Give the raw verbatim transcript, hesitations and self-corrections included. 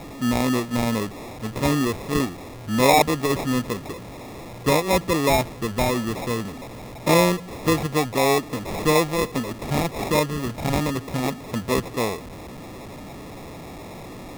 manage, manage, and claim your free, no obligation intention. Don't let the loss devalue your savings. Own physical gold and silver in a tax-sheltered retirement account from Birch Gold.